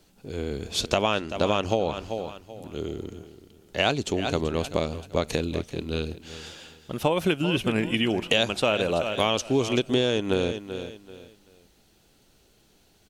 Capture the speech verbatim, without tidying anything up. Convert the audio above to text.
Øh, så der var en, der var en hård, øh, ærlig tone, kan man også bare, bare kalde det. En, øh, man får i hvert fald at vide, hvis man er en idiot, ja, men så er det eller ej. Randers Kure er sådan lidt mere en... Øh,